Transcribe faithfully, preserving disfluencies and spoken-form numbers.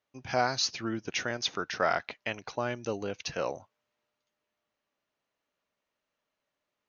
Then pass through the transfer track and climb the lift hill.